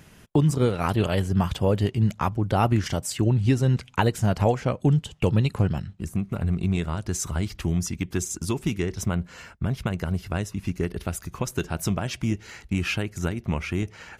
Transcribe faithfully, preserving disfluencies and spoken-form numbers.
Unsere Radioreise macht heute in Abu Dhabi Station. Hier sind Alexander Tauscher und Dominik Kollmann. Wir sind in einem Emirat des Reichtums. Hier gibt es so viel Geld, dass man manchmal gar nicht weiß, wie viel Geld etwas gekostet hat. Zum Beispiel die Sheikh Zayed Moschee.